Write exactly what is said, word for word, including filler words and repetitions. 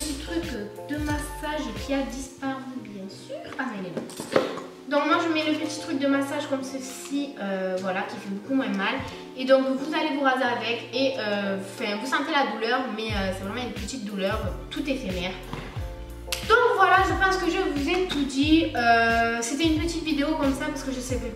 petit truc de massage qui a disparu, bien sûr. Ah, mais il est là. Donc moi je mets le petit truc de massage comme ceci, euh, voilà, qui fait beaucoup moins mal. Et donc vous allez vous raser avec et euh, vous sentez la douleur, mais euh, c'est vraiment une petite douleur, tout éphémère. Donc voilà, je pense que je vous ai tout dit. Euh, C'était une petite vidéo comme ça parce que je savais